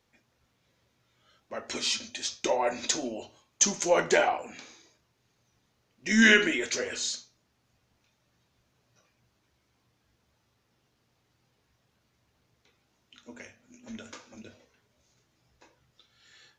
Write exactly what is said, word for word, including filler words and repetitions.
by pushing this darn tool too far down. Do you hear me, Atreus? Okay, I'm done. I'm done.